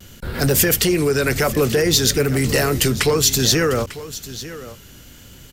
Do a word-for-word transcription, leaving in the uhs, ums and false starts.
And the fifteen within a couple of days is going to be down to close to zero. Close to zero.